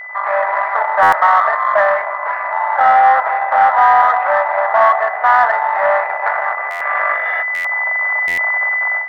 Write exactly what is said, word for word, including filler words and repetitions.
Za mamy swej, to mi pomoże, nie mogę znaleźć jej.